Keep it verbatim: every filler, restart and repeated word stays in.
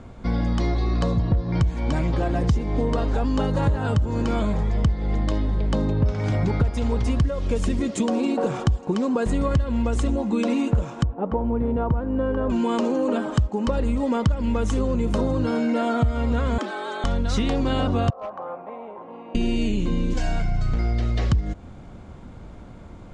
Nankala chipu wakamagala puno. Mukati muti bloke sivitumika. Kunyumba ziwa namba simugwilika. Apo mulina wana na mwamuna. Kumbali yuma kamba si unifuna na na. Chimaba